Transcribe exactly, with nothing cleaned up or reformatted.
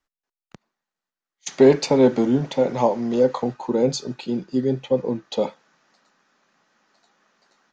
Spätere Berühmtheiten haben mehr Konkurrenz und gehen irgendwann unter.